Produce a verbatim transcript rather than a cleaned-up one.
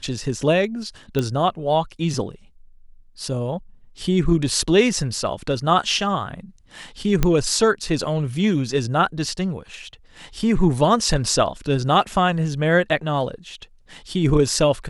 stretches his legs does not walk easily. So, he who displays himself does not shine. He who asserts his own views is not distinguished. He who vaunts himself does not find his merit acknowledged. He who is self